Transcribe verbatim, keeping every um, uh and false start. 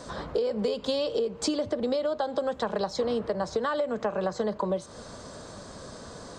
eh, de que eh, Chile esté primero, tanto en nuestras relaciones internacionales, nuestras relaciones comerciales,